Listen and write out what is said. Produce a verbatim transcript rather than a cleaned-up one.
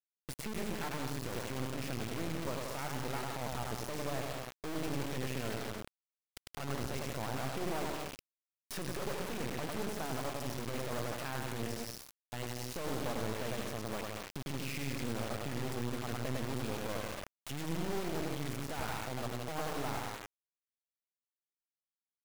Two different avenues to go. If you want to finish on the green foot, starting the lap off half is so wet, or you want to finish on the safety car. And I feel like, so the good thing, I do understand that obviously the race are like casuals, and it's so bodily taken from the like, you can choose, you know, like you move and you kind of bend the wheel over. Do you really want to use that on the final lap